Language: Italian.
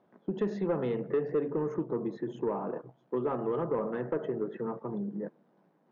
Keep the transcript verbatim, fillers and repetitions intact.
Successivamente si è riconosciuto bisessuale, sposando una donna e facendosi una famiglia.